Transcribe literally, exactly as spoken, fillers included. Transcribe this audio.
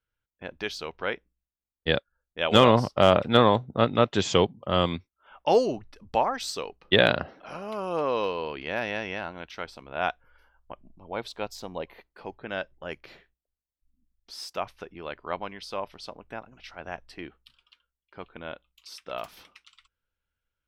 Yeah, dish soap, right? Yeah. Yeah. No, else? no, uh, no, no, not not dish soap. Um. Oh, bar soap. Yeah. Oh, yeah, yeah, yeah. I'm gonna try some of that. My, my wife's got some like coconut like stuff that you like rub on yourself or something like that. I'm gonna try that too. Coconut stuff.